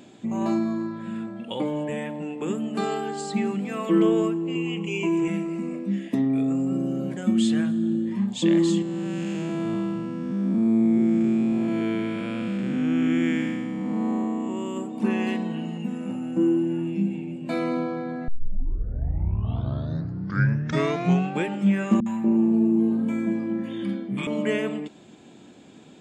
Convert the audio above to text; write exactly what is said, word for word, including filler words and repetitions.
Mộng đẹp bơ ngơ siêu nhau lối đi về, ngỡ đâu rằng sẽ